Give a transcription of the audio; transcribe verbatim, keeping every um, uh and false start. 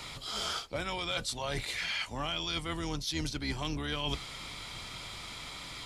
I know what that's like. Where I live, everyone seems to be hungry all the